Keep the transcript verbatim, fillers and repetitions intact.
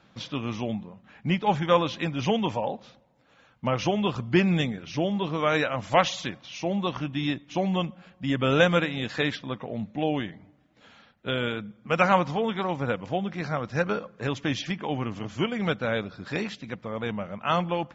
ernstige zonde. Niet of je wel eens in de zonde valt, maar zondige bindingen, zondigen waar je aan vastzit, zondigen die je, zonden die je belemmeren in je geestelijke ontplooiing. Uh, maar daar gaan we het de volgende keer over hebben. De volgende keer gaan we het hebben, heel specifiek, over een vervulling met de Heilige Geest. Ik heb daar alleen maar een aanloop.